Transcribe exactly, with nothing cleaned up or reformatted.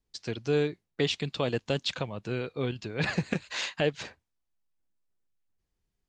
yaptırdı. Beş gün tuvaletten çıkamadı, öldü. Hep